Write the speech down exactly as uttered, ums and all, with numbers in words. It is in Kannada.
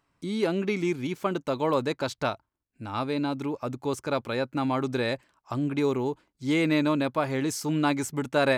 ಈ ಅಂಗ್ಡಿಲಿ ರೀಫಂಡ್ ತಗೊಳೋದೇ ಕಷ್ಟ. ನಾವೇನಾದ್ರೂ ಅದ್ಕೋಸ್ಕರ ಪ್ರಯತ್ನ ಮಾಡುದ್ರೆ ಅಂಗ್ಡಿಯೋರು ಏನೇನೋ ನೆಪ ಹೇಳಿ ಸುಮ್ನಾಗಿಸ್ಬಿಡ್ತಾರೆ.